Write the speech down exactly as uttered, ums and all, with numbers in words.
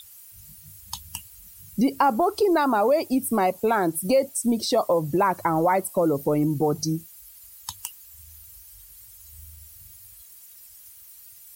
the aboki nama wey eat my plant get mixture of black and white color for im body.